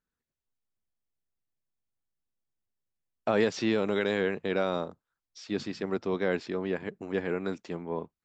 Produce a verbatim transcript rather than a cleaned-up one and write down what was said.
Había sido, no querés ver, era sí o sí, siempre tuvo que haber sido un viaje- un viajero en el tiempo.